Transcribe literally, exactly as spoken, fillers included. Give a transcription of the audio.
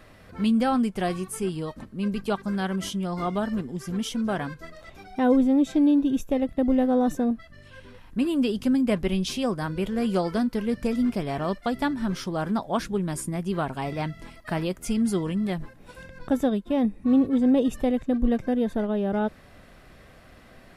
Menda onday traditsiya yo'q. Men bit yaqinlarim uchun yo'lga bormayman, o'zim ishim boram. Ya o'zing uchun endi istalakda bo'la qolasың. Men endi ikki ming birinchi yildan beri yo'ldan turli telinkalar olib qaytam, ham shularni osh bo'lmasina divarga aylam. Kolleksiyam zo'r endi. Qiziq ekan. Men o'zimga istalakli bo'laklar yasarga yarat.